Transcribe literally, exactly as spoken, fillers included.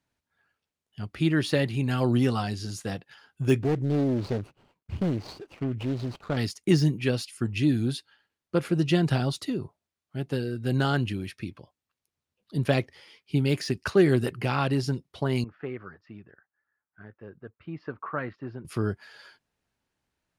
Now, Peter said he now realizes that the good news of peace through Jesus Christ isn't just for Jews, but for the Gentiles too, right? The, the non-Jewish people. In fact, he makes it clear that God isn't playing favorites either. Right? The, the peace of Christ isn't for